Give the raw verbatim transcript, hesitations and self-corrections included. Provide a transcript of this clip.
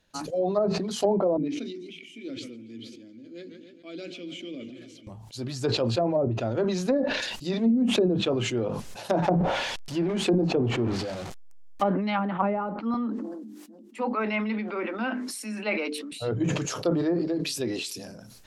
İşte onlar şimdi son kalan nesil yetmiş küsur yaşlarında hepsi yani. Ve hala çalışıyorlar bir kısmı. Mesela bizde çalışan var bir tane. Ve bizde yirmi üç senedir çalışıyor. yirmi üç senedir çalışıyoruz yani. Yani hayatının çok önemli bir bölümü sizle geçmiş. Evet, üç buçukta biri ile bizle geçti yani.